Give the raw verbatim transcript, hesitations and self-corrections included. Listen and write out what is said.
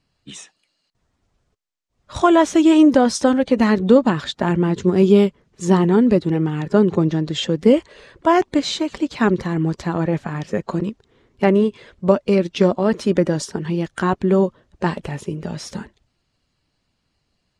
خلاصه این داستان رو که در دو بخش در مجموعه زنان بدون مردان گنجانده شده باید به شکلی کمتر متعارف عرضه کنیم. یعنی با ارجاعاتی به داستان‌های قبل و بعد از این داستان.